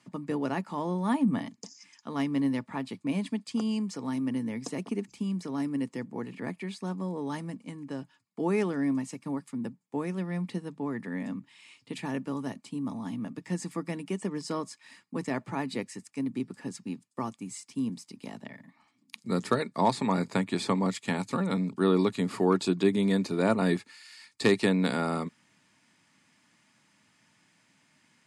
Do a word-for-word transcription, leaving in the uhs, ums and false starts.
help them build what I call alignment. Alignment in their project management teams, alignment in their executive teams, alignment at their board of directors level, alignment in the boiler room. I say can work from the boiler room to the boardroom to try to build that team alignment. Because if we're going to get the results with our projects, it's going to be because we've brought these teams together. That's right. Awesome. I thank you so much, Catherine, and really looking forward to digging into that. I've taken... Uh,